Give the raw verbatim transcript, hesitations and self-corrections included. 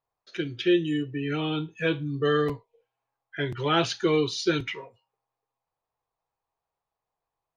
continue beyond Edinburgh and Glasgow Central.